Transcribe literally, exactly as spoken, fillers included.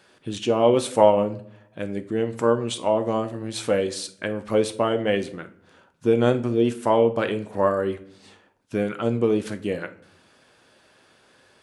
His jaw was fallen, and the grim firmness all gone from his face, and replaced by amazement, then unbelief followed by inquiry, then unbelief again.